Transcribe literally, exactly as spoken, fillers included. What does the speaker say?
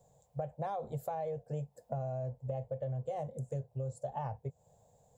But now if I click uh, the back button again, it will close the app.